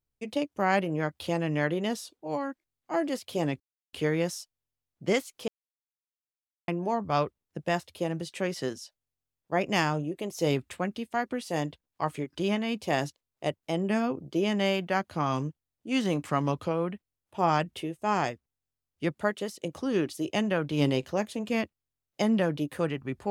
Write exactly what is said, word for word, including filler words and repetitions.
You take pride in your kind of nerdiness or are just kind of curious? This can find more about the best cannabis choices. Right now, you can save twenty-five percent off your D N A test at endo D N A dot com using promo code P O D twenty-five. Your purchase includes the Endo D N A Collection Kit, Endo Decoded Report,